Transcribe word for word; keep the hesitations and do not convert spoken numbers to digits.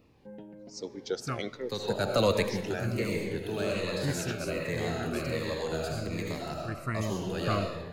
So we just no. anchor. Totta kai talotekniikkaan tulee erilaisia mittareita ja ääneitä, joilla voidaan sitten mitata asuntoja,